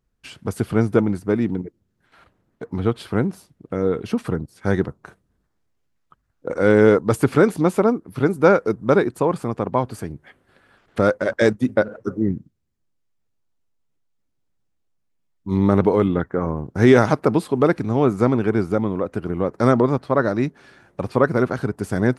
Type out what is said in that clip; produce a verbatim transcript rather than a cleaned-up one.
بس فريندز ده بالنسبه لي من. ما شفتش فريندز؟ آه شوف فريندز هيعجبك. آه بس فريندز مثلا، فريندز ده بدأ يتصور سنه اربعة وتسعين. فدي ما انا بقول لك اه، هي حتى بص خد بالك ان هو الزمن غير الزمن والوقت غير الوقت. انا بدات اتفرج عليه، انا اتفرجت عليه في اخر التسعينات،